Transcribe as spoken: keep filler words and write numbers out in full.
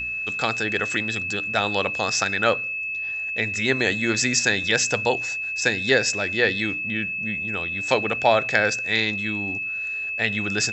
of content. You get a free music download upon signing up. And D M me at U F Z saying yes to both. Saying yes, like, yeah, you, you, you, you know, you fuck with a podcast and you, and you would listen